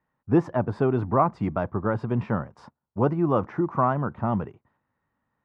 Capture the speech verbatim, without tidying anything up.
This episode is brought to you by Progressive Insurance. Whether you love true crime or comedy,